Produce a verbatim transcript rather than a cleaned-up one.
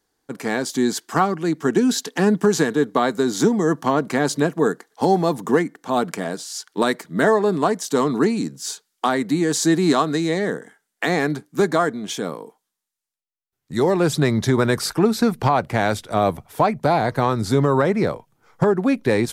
Podcast is proudly produced and presented by the Zoomer Podcast Network, home of great podcasts like Marilyn Lightstone Reads, Idea City on the Air, and The Garden Show. You're listening to an exclusive podcast of Fight Back on Zoomer Radio, heard weekdays